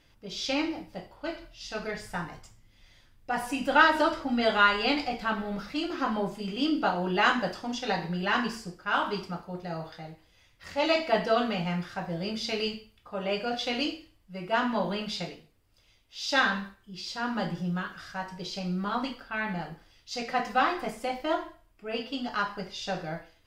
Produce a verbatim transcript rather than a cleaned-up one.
בשם The Quit Sugar Summit. בסדרה הזאת הוא מראיין את המומחים המובילים בעולם בתחום של הגמילה מסוכר והתמכרות לאוכל. חלק גדול מהם חברים שלי, קולגות שלי וגם מורים שלי. שם אישה מדהימה אחת בשם מולי קרמל, שכתבה את הספר Breaking Up with Sugar,